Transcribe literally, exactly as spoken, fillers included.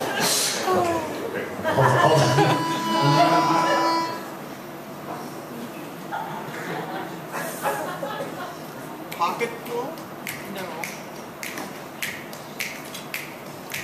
Pocket pool? No.